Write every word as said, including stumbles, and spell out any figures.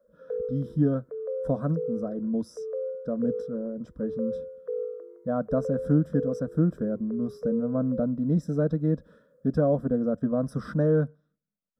die hier vorhanden sein muss, damit äh, entsprechend ja, das erfüllt wird, was erfüllt werden muss. Denn wenn man dann die nächste Seite geht, wird ja auch wieder gesagt, wir waren zu schnell,